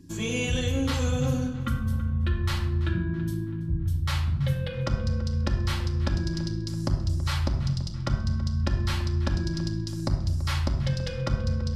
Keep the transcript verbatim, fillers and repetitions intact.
Feeling good.